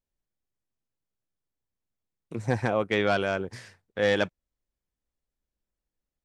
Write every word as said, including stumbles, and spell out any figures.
Ok, vale, vale. Eh, la